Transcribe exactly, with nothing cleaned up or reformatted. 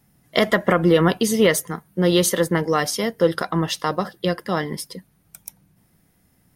Эта проблема известна, но есть разногласия только о масштабах и актуальности.